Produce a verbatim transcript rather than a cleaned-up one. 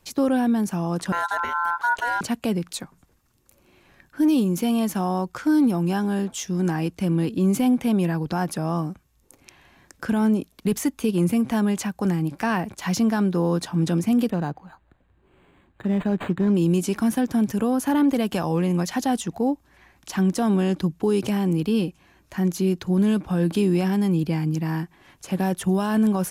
시도를 하면서 저에게 맞는 픽을 찾게 됐죠. 흔히 인생에서 큰 영향을 준 아이템을 인생템이라고도 하죠. 그런 립스틱 인생템을 찾고 나니까 자신감도 점점 생기더라고요. 그래서 지금 이미지 컨설턴트로 사람들에게 어울리는 걸 찾아주고 장점을 돋보이게 하는 일이 단지 돈을 벌기 위해 하는 일이 아니라 제가 좋아하는 것을